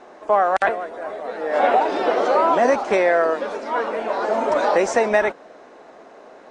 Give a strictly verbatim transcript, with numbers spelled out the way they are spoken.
Far right? Yeah. Medicare, they say Medicare.